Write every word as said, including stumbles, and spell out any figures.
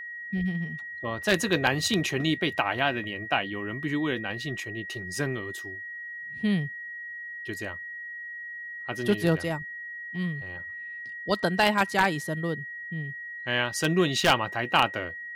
嗯，说在这个男性权利被打压的年代，有人必须为了男性权利挺身而出。嗯，就这样，他真的 就, 就只有这样。嗯，哎呀，我等待他加以申论。嗯，哎呀，申论一下嘛，台大的。